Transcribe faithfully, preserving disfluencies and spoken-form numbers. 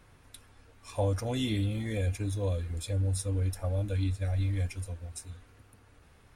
好中艺音乐制作有限公司为台湾的一家音乐制作公司。